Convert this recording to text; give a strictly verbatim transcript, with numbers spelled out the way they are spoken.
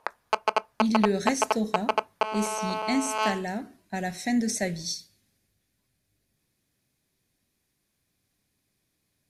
Il le restaura et s'y installa à la fin de sa vie.